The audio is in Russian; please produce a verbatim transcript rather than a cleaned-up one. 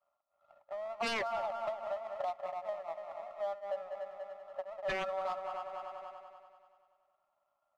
И